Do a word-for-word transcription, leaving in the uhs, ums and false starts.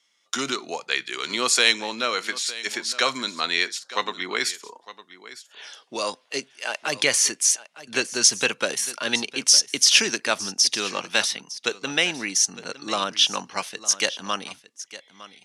good at what they do. And you're saying, well, no, if it's if it's government money, it's probably wasteful. Well, it, I, I guess it's that there's a bit of both. I mean, it's it's true that governments do a lot of vetting, but the main reason that large non-profits get the money